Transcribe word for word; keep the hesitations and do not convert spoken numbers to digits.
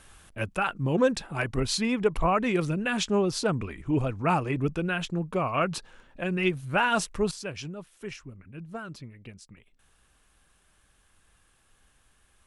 At that moment I perceived a party of the National Assembly who had rallied with the National Guards, and a vast procession of fishwomen advancing against me.